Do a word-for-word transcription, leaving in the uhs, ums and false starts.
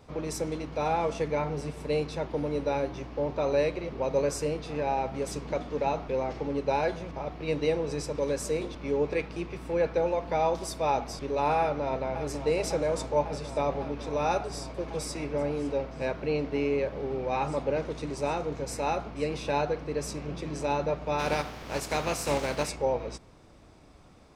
Polícia Militar, ao chegarmos em frente à comunidade de Ponta Alegre, o adolescente já havia sido capturado pela comunidade, apreendemos esse adolescente e outra equipe foi até o local dos fatos. E lá na, na residência, né, os corpos estavam mutilados, foi possível ainda é, apreender o, a arma branca utilizada, o teçado, e a enxada que teria sido utilizada para a escavação, né, das covas.